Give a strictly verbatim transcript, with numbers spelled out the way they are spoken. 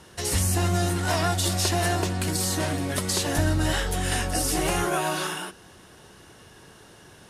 세상은 아주 작은 숨을 참아 zero